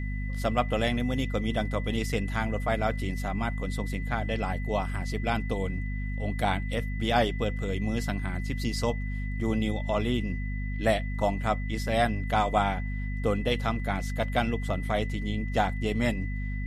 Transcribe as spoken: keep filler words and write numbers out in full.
สำหรับตัวแรงในมื้อนี้ก็มีดังต่อไปนี้เส้นทางรถไฟลาวจีนสามารถขนส่งสินค้าได้หลายกว่าห้าสิบล้านตนองค์การ เอฟ บี ไอ เปิดเผยมื้อสังหารสิบสี่ศพอยู่นิวออร์ลีนและกองทัพอิสราเอลกล่าวว่าตนได้ทำการสกัดกั้นลูกศรไฟที่ยิงจากเยเมน